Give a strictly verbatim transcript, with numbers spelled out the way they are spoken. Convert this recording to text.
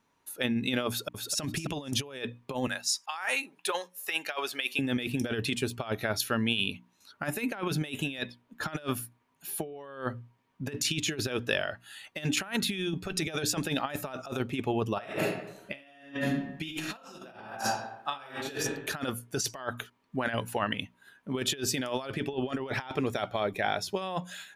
and, you know, if, if some people enjoy it, bonus. I don't think I was making the Making Better Teachers podcast for me. I think I was making it kind of for the teachers out there and trying to put together something I thought other people would like. And because of that, I just kind of, the spark went out for me, which is, you know, a lot of people wonder what happened with that podcast. Well,